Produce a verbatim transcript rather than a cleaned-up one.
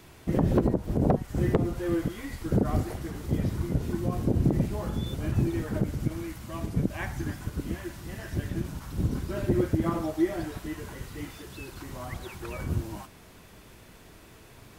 They were used for crossing because it was too, too long and too short. Eventually they were having so many problems with accidents at the inter intersections, especially with the automobile industry, that they changed it to the too long, too short, and too long.